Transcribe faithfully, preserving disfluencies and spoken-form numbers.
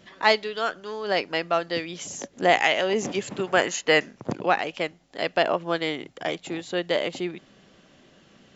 I do not know like my boundaries. Like I always give too much than what I can. I bite off more than I chew, so that actually